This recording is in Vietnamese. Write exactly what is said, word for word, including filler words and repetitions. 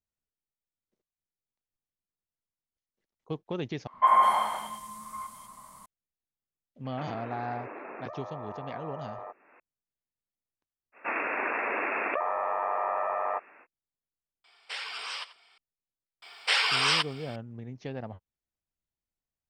cố, cố tình chơi xỏ mà hả là là chụp xong gửi cho mẹ nó luôn hả? Thế tôi nghĩ là mình nên chơi ra làm